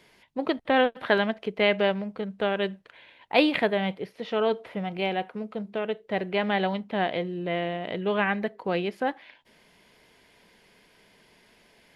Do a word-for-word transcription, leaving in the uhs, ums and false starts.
ممكن تعرض خدمات كتابة، ممكن تعرض أي خدمات استشارات في مجالك، ممكن تعرض ترجمة لو أنت ال- اللغة عندك كويسة.